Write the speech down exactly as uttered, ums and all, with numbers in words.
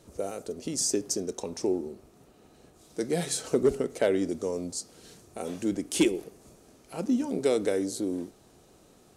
that, and he sits in the control room. The guys who are going to carry the guns and do the kill are the younger guys who